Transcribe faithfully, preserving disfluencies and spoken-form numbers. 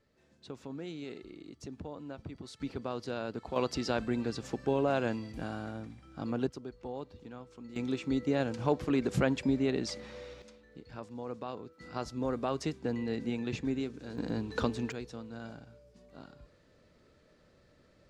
So for me, it's important that people speak about uh, the qualities I bring as a footballer, and uh, I'm a little bit bored, you know, from the English media, and hopefully the French media is have more about has more about it than the, the English media, and, and concentrate on uh, uh,